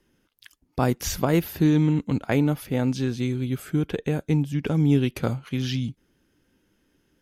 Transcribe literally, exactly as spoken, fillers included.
Bei zwei Filmen und einer Fernsehserie führte er in Südamerika Regie.